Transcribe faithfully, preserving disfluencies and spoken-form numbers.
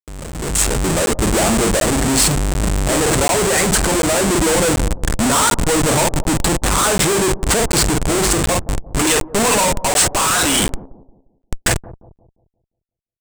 die andere beeinflussen. Eine Frau, die eins Komma neun Millionen Nachfolger hat, die total schöne Fotos gepostet hat von ihrem Urlaub auf Bali.